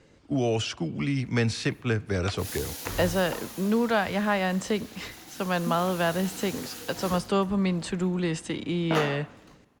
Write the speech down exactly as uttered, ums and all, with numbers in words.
uoverskuelige, men simple hverdagsopgave? Altså, nu der, jeg har jeg en ting, som er en meget hverdagsting, som har stået på min to-do-liste i, øh,